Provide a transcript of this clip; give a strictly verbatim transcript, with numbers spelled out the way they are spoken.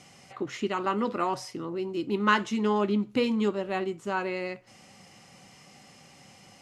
Ecco, uscirà l'anno prossimo, quindi mi immagino l'impegno per realizzare